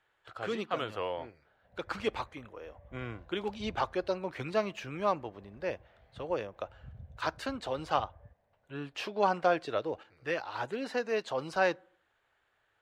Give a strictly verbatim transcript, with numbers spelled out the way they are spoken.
그러니까 하면서 음. 그러니까 그게 바뀐 거예요. 음. 그리고 이 바뀌었다는 건 굉장히 중요한 부분인데 저거예요. 그러니까 같은 전사를 추구한다 할지라도 내 아들 세대 전사의